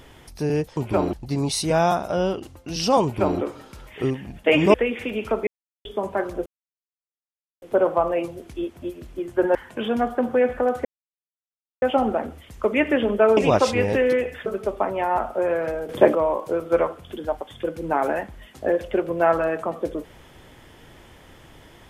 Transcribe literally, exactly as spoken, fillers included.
dymisja rządu. rządu. W tej, no... w tej chwili kobiety są tak zdesperowane i, i, i, i zdenerwowane, że następuje eskalacja żądań. Kobiety żądały i kobiety wycofania y, tego wyroku, który zapadł w Trybunale, y, w Trybunale Konstytucyjnym.